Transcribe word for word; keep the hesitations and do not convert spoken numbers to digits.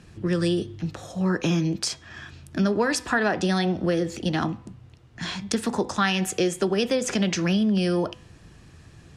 really important. And the worst part about dealing with, you know, difficult clients is the way that it's going to drain you